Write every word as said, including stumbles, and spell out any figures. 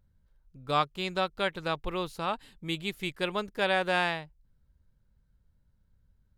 गाह्कें दा घटदा भरोसा मिगी फिकरमंद करै दा ऐ।